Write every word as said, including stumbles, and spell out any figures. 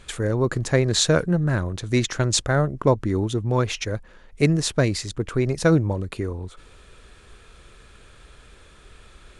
will contain a certain amount of these transparent globules of moisture in the spaces between its own molecules.